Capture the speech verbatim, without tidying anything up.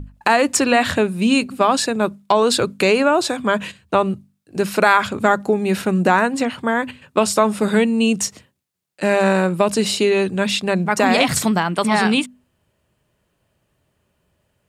uit te leggen wie ik was en dat alles oké okay was, zeg maar, dan de vraag waar kom je vandaan, zeg maar, was dan voor hun niet uh, wat is je nationaliteit? Waar kom je echt vandaan? Dat ja. was het niet.